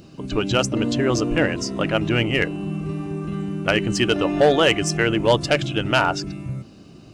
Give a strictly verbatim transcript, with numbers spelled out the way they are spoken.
to adjust the material's appearance, like I'm doing here. Now you can see that the whole leg is fairly well textured and masked,